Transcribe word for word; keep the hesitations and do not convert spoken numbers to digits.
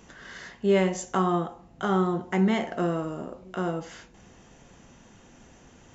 yes I met a a